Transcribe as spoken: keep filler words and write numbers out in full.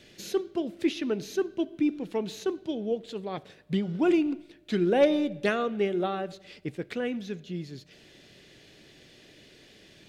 Simple fishermen, simple people from simple walks of life be willing to lay down their lives if the claims of Jesus